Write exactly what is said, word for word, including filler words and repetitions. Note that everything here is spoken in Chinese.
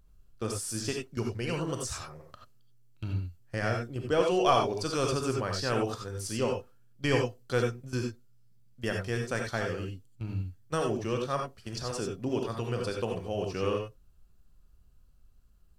的时间有没有那么长？嗯，哎呀，你不要说啊，我这个车子买下来，我可能只有六跟日两天在开而已。嗯，那我觉得他平常时如果他都没有在动的话，我觉得